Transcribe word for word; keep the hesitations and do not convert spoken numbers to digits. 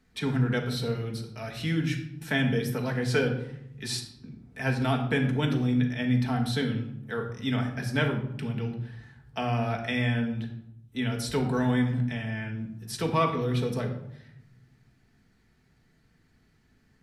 two hundred episodes, a huge fan base that, like I said, is has not been dwindling anytime soon, or, you know, has never dwindled. Uh, and, you know, it's still growing and it's still popular. So it's like,